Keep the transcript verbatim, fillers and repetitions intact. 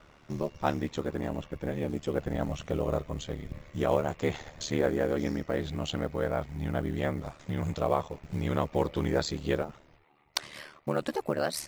Han dicho que teníamos que tener y han dicho que teníamos que lograr conseguir. ¿Y ahora qué? Si a día de hoy en mi país no se me puede dar ni una vivienda, ni un trabajo, ni una oportunidad siquiera. Bueno, ¿tú te acuerdas